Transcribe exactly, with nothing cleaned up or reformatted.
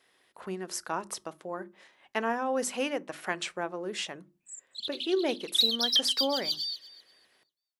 Queen of Scots before, and I always hated the French Revolution, but you make it seem like a story.